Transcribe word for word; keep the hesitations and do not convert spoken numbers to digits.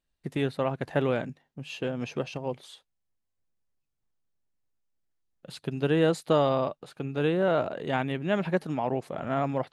كتير صراحة، كانت حلوة يعني، مش مش وحشة خالص. اسكندرية يا اسطى، اسكندرية يعني بنعمل الحاجات المعروفة يعني. أنا لما رحت